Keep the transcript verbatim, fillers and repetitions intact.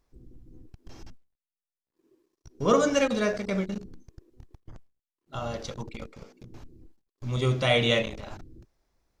पोरबंदर है गुजरात का कैपिटल? अच्छा ओके ओके ओके, मुझे उतना आइडिया नहीं था।